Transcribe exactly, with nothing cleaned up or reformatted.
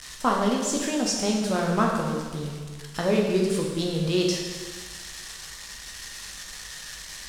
Finally, Citrinos came to a remarkable being, a very beautiful being indeed.